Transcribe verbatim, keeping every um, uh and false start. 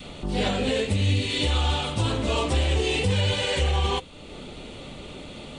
Qué alegría cuando me dijeron